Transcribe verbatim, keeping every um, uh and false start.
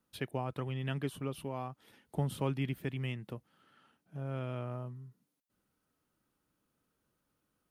S quattro, quindi neanche sulla sua console di riferimento. Uh,